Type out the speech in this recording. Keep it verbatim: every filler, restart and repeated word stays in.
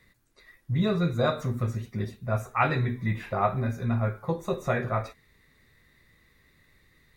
Wir sind sehr zuversichtlich, dass alle Mitgliedstaaten es innerhalb kurzer Zeit ratifizieren.